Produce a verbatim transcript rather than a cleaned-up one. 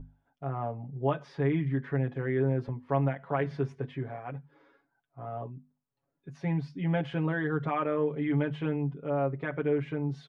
Um, what saved your Trinitarianism from that crisis that you had? Um, it seems you mentioned Larry Hurtado, you mentioned uh, the Cappadocians.